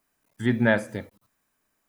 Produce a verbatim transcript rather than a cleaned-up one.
віднести